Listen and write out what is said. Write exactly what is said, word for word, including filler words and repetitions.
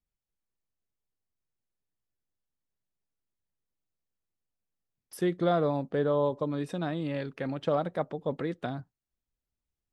Sí, claro, pero como dicen ahí, el que mucho abarca, poco aprieta.